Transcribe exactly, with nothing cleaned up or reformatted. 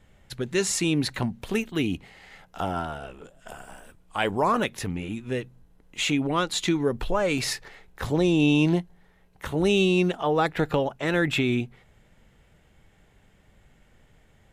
But this seems completely uh, uh, ironic to me that she wants to replace clean, clean electrical energy